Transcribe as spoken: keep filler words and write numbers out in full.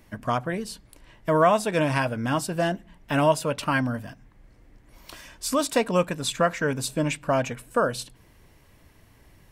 properties. And we're also going to have a mouse event and also a timer event. So let's take a look at the structure of this finished project first.